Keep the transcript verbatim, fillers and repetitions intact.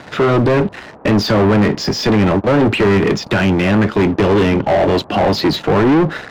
for a bit. And so when it's sitting in a learning period, it's dynamically building all those policies for you.